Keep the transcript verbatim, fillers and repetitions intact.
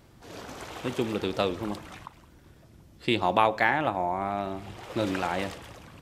Nói chung là từ từ không à. Khi họ bao cá là họ ngừng lại.